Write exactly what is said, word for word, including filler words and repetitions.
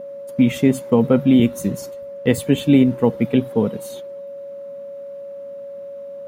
species probably exist, especially in tropical forests.